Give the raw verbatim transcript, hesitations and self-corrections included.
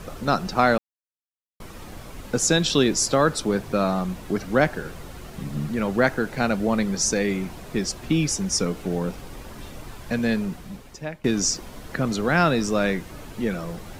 not entirely. Essentially, it starts with um, with Wrecker. Mm-hmm. You know, Wrecker kind of wanting to say his piece and so forth, and then Tech is comes around. He's like, you know,